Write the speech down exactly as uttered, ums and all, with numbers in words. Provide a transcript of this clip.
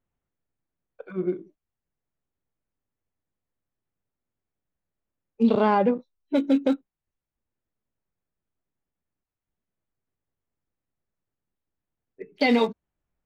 Mm, Raro. Que no